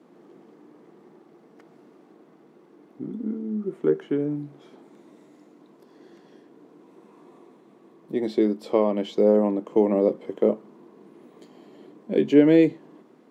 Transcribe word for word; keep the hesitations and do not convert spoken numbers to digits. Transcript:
Ooh, reflections. You can see the tarnish there on the corner of that pickup. Hey Jimmy.